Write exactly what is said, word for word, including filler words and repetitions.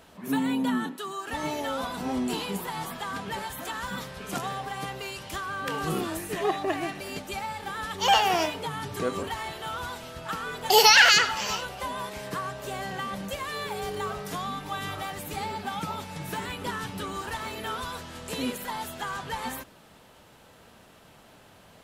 Venga tu reino y se establezca sobre mi casa, sobre mi tierra. Venga tu reino, haga tu voluntad aquí en la tierra como en el cielo. Venga tu reino y se establezca.